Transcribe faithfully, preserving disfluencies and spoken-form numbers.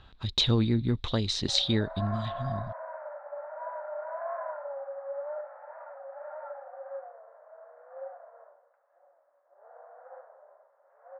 I tell you, your place is here in my home.